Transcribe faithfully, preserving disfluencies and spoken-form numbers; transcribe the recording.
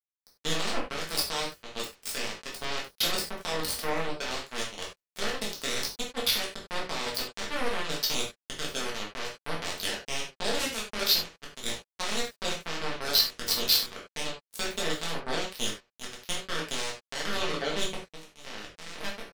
You know, break a song from the same guitar just before throwing down Greenwood. During these days, people checked the profiles of everyone on the team because there were no red profiles yet, and only the person who could be a client playing for no risk could switch to it. And since there was no role team, you became for a game, everyone would only be